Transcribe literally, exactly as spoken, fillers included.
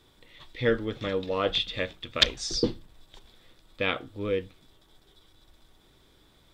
paired with my Logitech device that would